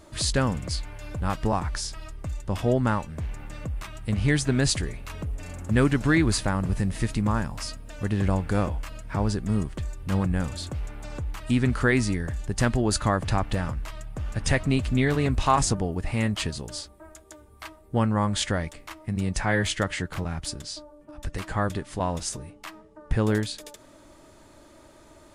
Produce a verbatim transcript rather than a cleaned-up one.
Stones, not blocks. The whole mountain. And here's the mystery. No debris was found within fifty miles. Where did it all go? How was it moved? No one knows. Even crazier, the temple was carved top down. A technique nearly impossible with hand chisels. One wrong strike, and the entire structure collapses. But they carved it flawlessly. Pillars,